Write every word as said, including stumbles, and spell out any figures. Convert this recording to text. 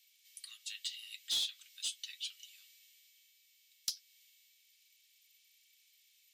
Got the tags, I'm gonna put some tags on here.